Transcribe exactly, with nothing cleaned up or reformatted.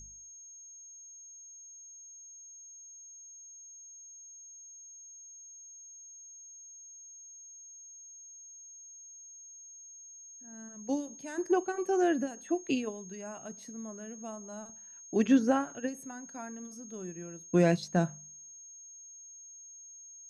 Ha, bu kent lokantaları da çok iyi oldu ya açılmaları valla. Ucuza resmen karnımızı doyuruyoruz bu yaşta.